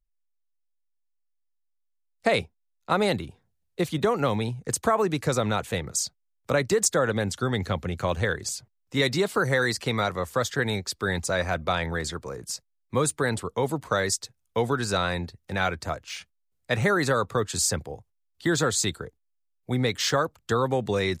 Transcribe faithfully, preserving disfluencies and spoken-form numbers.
Hey, I'm Andy. If you don't know me, it's probably because I'm not famous. But I did start a men's grooming company called Harry's. The idea for Harry's came out of a frustrating experience I had buying razor blades. Most brands were overpriced, overdesigned, and out of touch. At Harry's, our approach is simple. Here's our secret. We make sharp, durable blades